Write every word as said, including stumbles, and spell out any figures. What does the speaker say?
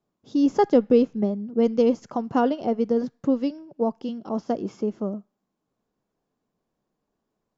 he is such a brave man when there is compelling evidence proving walking outside is safer